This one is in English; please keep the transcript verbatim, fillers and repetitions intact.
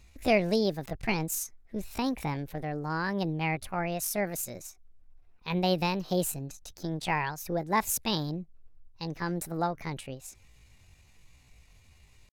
took their leave of the prince, who thanked them for their long and meritorious services, and they then hastened to King Charles, who had left Spain and come to the Low Countries.